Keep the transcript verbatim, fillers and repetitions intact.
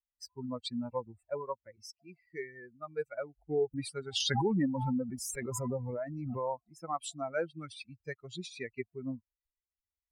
Wspólnocie Narodów Europejskich. No my w Ełku myślę, że szczególnie możemy być z tego zadowoleni, bo i sama przynależność, i te korzyści, jakie płyną